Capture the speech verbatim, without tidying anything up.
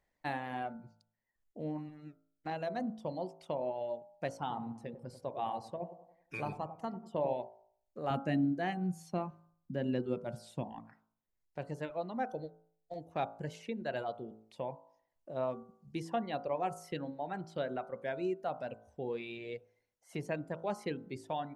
È un elemento molto pesante in questo caso, la Mm. fa tanto la tendenza delle due persone. Perché secondo me comunque, a prescindere da tutto, eh, bisogna trovarsi in un momento della propria vita per cui si sente quasi il bisogno